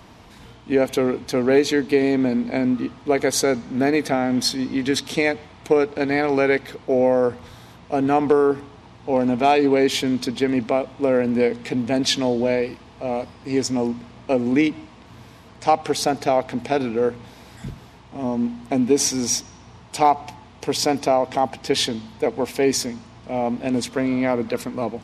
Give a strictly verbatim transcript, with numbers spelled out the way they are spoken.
You have to to raise your game, and, and like I said many times, you just can't put an analytic or a number or an evaluation to Jimmy Butler in the conventional way. Uh, he is an elite, top percentile competitor, um, and this is top percentile competition that we're facing, um, and it's bringing out a different level.